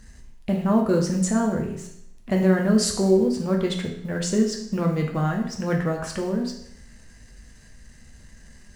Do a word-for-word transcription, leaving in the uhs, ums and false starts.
And it all goes in salaries. And there are no schools, nor district nurses, nor midwives, nor drugstores.